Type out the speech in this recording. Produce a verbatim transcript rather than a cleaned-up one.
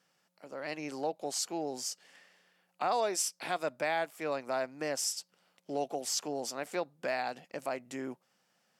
Are there any local schools? I always have a bad feeling that I missed local schools, and I feel bad if I do.